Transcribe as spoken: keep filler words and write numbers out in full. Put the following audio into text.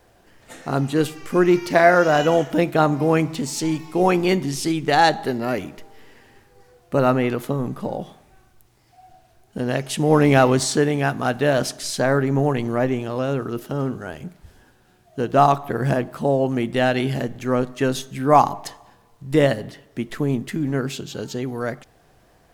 I'm just pretty tired. I don't think I'm going to see going in to see Dad tonight. But I made a phone call. The next morning I was sitting at my desk Saturday morning writing a letter. The phone rang. The doctor had called me. Daddy had dro- just dropped dead between two nurses as they were ex-